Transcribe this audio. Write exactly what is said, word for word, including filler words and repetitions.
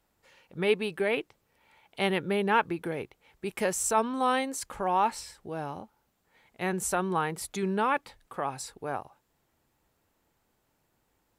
It may be great, and it may not be great, because some lines cross well, and some lines do not cross well.